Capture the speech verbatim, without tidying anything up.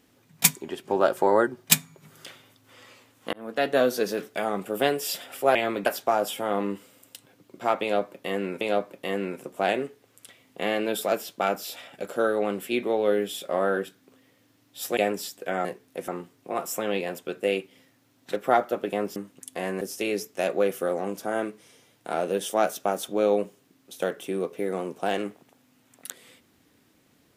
You just pull that forward. And what that does is it um, prevents flat damage spots from popping up in, up in the platen. And those flat spots occur when feed rollers are slammed against, uh, if I'm, well not slammed against, but they, they're propped up against them, and it stays that way for a long time. Uh, those flat spots will start to appear on the platen.